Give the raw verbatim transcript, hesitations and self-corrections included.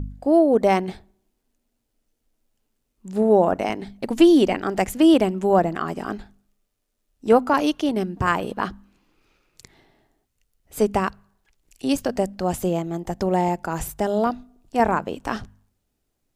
kuuden vuoden, eiku viiden, anteeksi, viiden vuoden ajan, joka ikinen päivä, sitä istutettua siementä tulee kastella ja ravita.